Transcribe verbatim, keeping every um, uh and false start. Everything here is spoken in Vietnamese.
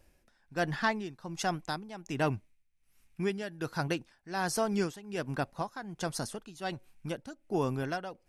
gần hai nghìn không trăm tám mươi lăm tỷ đồng. Nguyên nhân được khẳng định là do nhiều doanh nghiệp gặp khó khăn trong sản xuất kinh doanh, nhận thức của người lao động